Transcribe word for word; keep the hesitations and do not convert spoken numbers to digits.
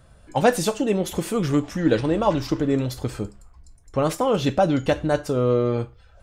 En fait, c'est surtout des monstres feu que je veux plus, là. J'en ai marre de choper des monstres feu. Pour l'instant, j'ai pas de Catnat... Euh...